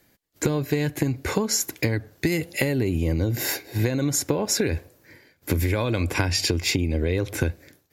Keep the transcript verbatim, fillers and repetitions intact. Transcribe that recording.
Dá bheith an post ar bith eile dhéanamh bhenim a spásire. Ba bheálam taistil tí na réalta,